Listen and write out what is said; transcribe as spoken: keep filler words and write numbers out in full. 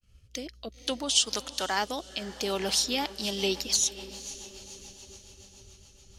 Obtuvo su doctorado en teología y en leyes.